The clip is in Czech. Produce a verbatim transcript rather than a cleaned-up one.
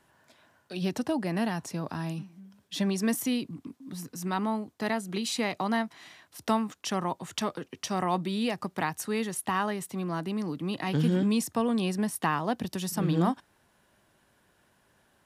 Je to tou generáciou aj. Mm-hmm. Že my sme si s, s mamou teraz bližšie, ona v tom, čo, ro, čo, čo robí, ako pracuje, že stále je s tými mladými ľuďmi, aj keď mm-hmm. my spolu nie sme stále, pretože som mm-hmm. mimo.